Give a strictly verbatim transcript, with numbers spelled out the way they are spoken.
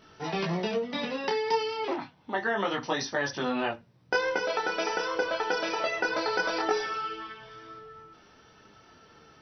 My grandmother plays faster than that.